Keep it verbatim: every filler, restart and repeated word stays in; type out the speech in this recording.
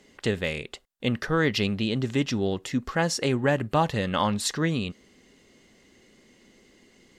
Activate, encouraging the individual to press a red button on screen.